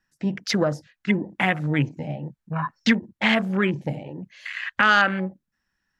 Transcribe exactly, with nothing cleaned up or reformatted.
speak to us through everything, yeah. through everything. Um,